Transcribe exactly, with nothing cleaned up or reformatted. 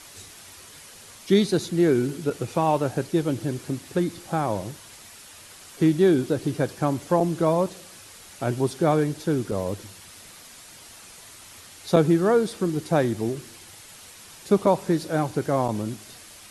Jesus knew that the Father had given him complete power. He knew that he had come from God and was going to God. So he rose from the table, took off his outer garment,